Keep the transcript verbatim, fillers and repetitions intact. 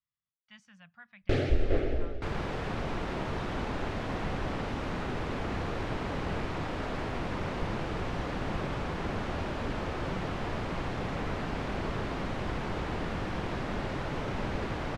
This is a perfect example.